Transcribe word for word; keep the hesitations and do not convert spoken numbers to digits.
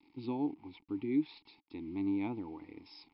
The result was produced in many other ways.